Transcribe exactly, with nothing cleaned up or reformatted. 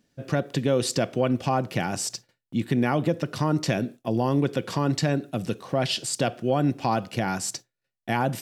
Prep to Go Step one podcast, you can now get the content along with the content of the Crush Step one podcast ad